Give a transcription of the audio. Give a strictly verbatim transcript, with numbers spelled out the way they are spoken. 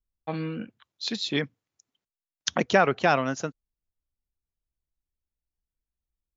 Um, sì, sì. È chiaro, chiaro, nel sen